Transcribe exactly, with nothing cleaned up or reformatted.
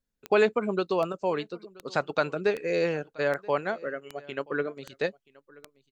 ¿Cuál es, por ejemplo, tu banda favorita? Tu- o sea, tu cantante es, es Arjona, ¿verdad? Me imagino por lo que me dijiste.